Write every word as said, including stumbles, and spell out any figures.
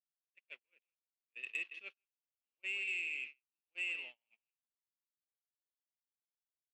think I would. It, it took way, way long.